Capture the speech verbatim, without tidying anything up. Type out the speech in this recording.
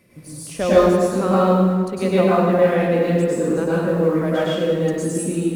chose to come to get help in their academics. There was nothing more refreshing than to see